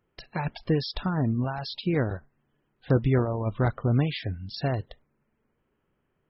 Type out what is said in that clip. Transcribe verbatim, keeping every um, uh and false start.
at this time last year, the Bureau of Reclamation said.